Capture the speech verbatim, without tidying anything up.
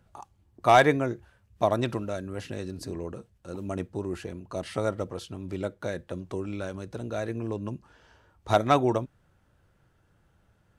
കാര്യങ്ങൾ പറഞ്ഞിട്ടുണ്ട് അന്വേഷണ ഏജൻസികളോട്. അത് മണിപ്പൂർ വിഷയം, കർഷകരുടെ പ്രശ്നം, വിലക്കയറ്റം, തൊഴിലില്ലായ്മ, ഇത്തരം കാര്യങ്ങളിലൊന്നും ഭരണകൂടം